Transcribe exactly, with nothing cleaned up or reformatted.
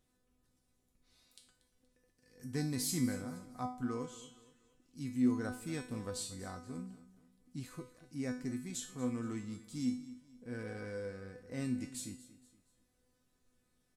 δεν είναι σήμερα, απλώς η βιογραφία των βασιλιάδων, η, η ακριβής χρονολογική ε, ένδειξη